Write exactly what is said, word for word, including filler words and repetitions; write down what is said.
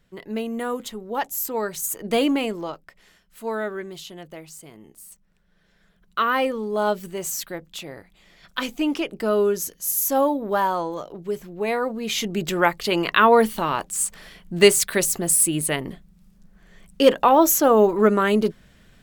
may know to what source they may look for a remission of their sins. I love this scripture. I think it goes so well with where we should be directing our thoughts this Christmas season. It also reminded